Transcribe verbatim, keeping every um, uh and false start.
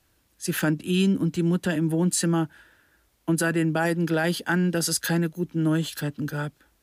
Sie fand ihn und die Mutter im Wohnzimmer und sah den beiden gleich an, dass es keine guten Neuigkeiten gab.